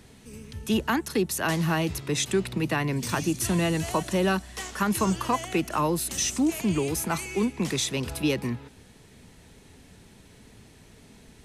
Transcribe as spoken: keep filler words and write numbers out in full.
Die Antriebseinheit, bestückt mit einem traditionellen Propeller, kann vom Cockpit aus stufenlos nach unten geschwenkt werden.